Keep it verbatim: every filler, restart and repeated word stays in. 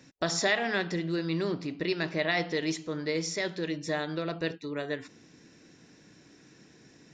Passarono altri due minuti prima che Wright rispondesse autorizzando l'apertura del fuoco.